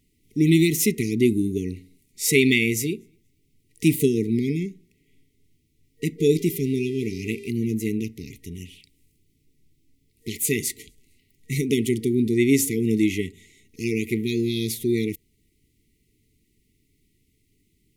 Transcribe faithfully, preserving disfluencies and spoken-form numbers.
L'università di Google. Sei mesi, ti formano e poi ti fanno lavorare in un'azienda partner. Pazzesco. Da un certo punto di vista uno dice, allora che vado a studiare